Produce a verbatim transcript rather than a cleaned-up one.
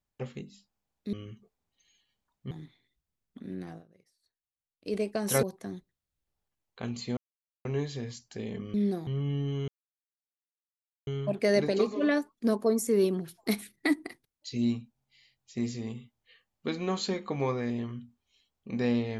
Surface. Mm, No, nada de eso. ¿Y de canciones gustan? Canciones, este. No. Mm, Porque de, de películas todo. No coincidimos. Sí, sí, sí. Pues no sé, como de. de